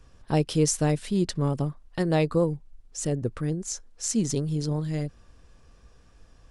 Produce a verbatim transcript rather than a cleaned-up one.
"I kiss thy feet, mother, and I go," said the prince, seizing his own head.